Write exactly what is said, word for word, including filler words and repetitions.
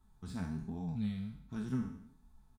것이 아니고 네. 사실은